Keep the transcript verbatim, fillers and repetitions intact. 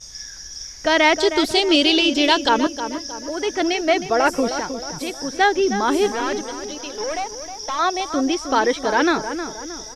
घरै च तुसें मेरे लेई जेह्ड़ा कम्म ओह्दे कन्नै में बड़ा खुश आं। जे कुसै गी माहिर राजमिस्त्री दी लोड़ ऐ तां में तुं'दी सफारश करा ना।